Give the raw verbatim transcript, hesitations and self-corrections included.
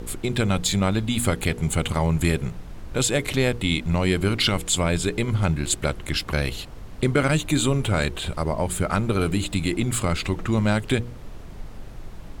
auf internationale Lieferketten vertrauen werden. Das erklärt die neue Wirtschaftsweise im Handelsblattgespräch. Im Bereich Gesundheit, aber auch für andere wichtige Infrastrukturmärkte